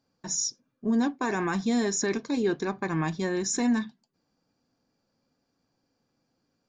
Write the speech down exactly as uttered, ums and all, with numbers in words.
una para magia de cerca y otra para magia de escena.